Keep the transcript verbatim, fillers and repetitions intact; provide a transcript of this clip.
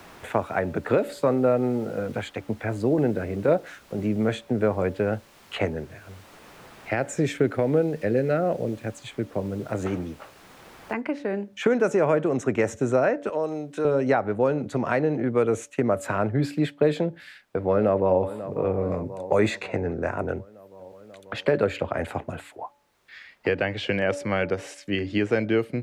einfach ein Begriff, sondern äh, da stecken Personen dahinter und die möchten wir heute kennenlernen. Herzlich willkommen, Elena, und herzlich willkommen, Arseni. Dankeschön. Schön, dass ihr heute unsere Gäste seid. Und äh, ja, wir wollen zum einen über das Thema Zahnhüsli sprechen. Wir wollen aber auch äh, euch kennenlernen. Stellt euch doch einfach mal vor. Ja, danke schön erstmal, dass wir hier sein dürfen.